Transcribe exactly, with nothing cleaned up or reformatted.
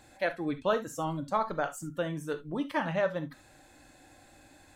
after we play the song and talk about some things that we kind of have in